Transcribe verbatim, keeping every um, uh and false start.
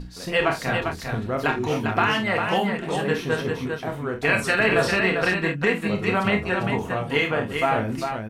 è vacante. La compagna è complice del perseguitore. Grazie a lei la serie prende definitivamente la meta. Eva infatti